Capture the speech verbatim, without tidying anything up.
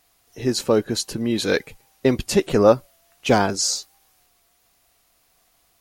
his focus to music, in particular, jazz.